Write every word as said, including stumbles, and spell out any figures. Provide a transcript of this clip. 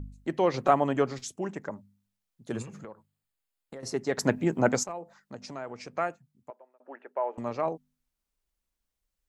И тоже там он идет же с пультиком, телесуфлер. Mm-hmm. Я себе текст напи- написал, начинаю его читать, потом на пульте паузу нажал.